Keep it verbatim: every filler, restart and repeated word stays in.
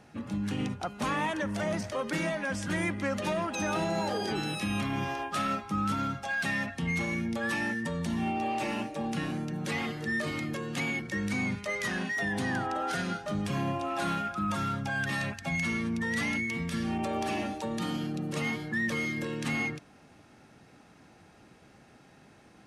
I find a face for being a sleepy bulldog.